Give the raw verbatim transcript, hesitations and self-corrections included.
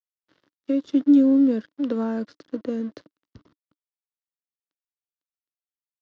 Я чуть не умер. Два экстрадент.